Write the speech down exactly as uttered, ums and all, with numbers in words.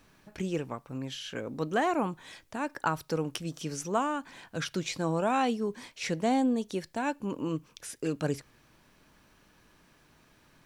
Прірва поміж Бодлером, так, автором «Квітів зла», «Штучного раю», щоденників, так, Паризького